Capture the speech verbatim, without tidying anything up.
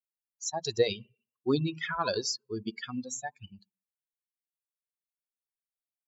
Saturday, winning colors will become the second.